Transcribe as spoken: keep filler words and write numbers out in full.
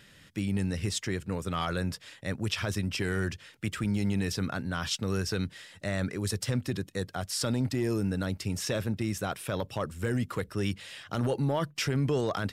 been in the history of Northern Ireland, um, which has endured between unionism and nationalism. Um, it was attempted at, at, at Sunningdale in the nineteen seventies. That fell apart very quickly. And what Mark Trimble and